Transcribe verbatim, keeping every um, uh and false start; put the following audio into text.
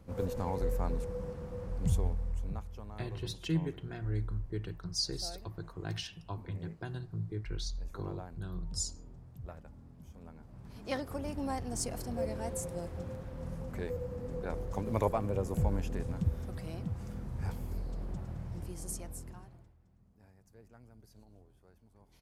bin ich nach Hause gefahren. Ich, so, so ein Nachtjournal. A distributed memory computer consists of a collection of independent computers called nodes. Leider, schon lange. Ihre Kollegen meinten, dass Sie öfter mal gereizt wirken. Okay, ja, kommt immer drauf an, wer da so vor mir steht, ne? Okay. Ja. Und wie ist es jetzt gerade? Ja, jetzt werde ich langsam ein bisschen unruhig, weil ich muss auch...